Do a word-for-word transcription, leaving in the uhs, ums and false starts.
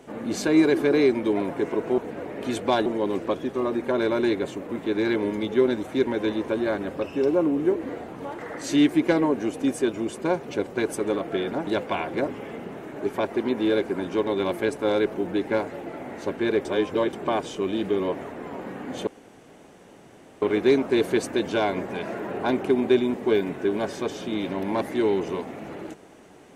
I sei referendum che propone chi sbagliano il Partito Radicale e la Lega, su cui chiederemo un milione di firme degli italiani a partire da luglio, significano giustizia giusta, certezza della pena, via paga, e fatemi dire che nel giorno della festa della Repubblica sapere che il Deutsch passo libero, sorridente e festeggiante, anche un delinquente, un assassino, un mafioso,